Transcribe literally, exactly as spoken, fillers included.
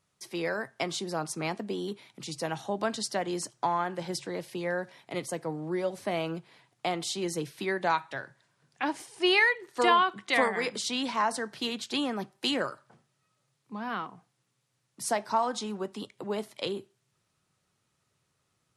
fear, and she was on Samantha Bee, and she's done a whole bunch of studies on the history of fear, and it's like a real thing, and she is a fear doctor. A fear for, doctor? For re- she has her P H D in, like, fear. Wow. Psychology with the with a